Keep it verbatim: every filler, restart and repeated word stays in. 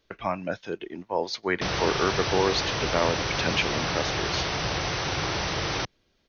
pond method involves waiting for herbivores to devour the potential encrusters.